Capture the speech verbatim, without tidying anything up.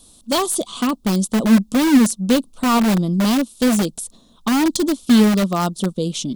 Thus it happens that we bring this big problem in metaphysics onto the field of observation.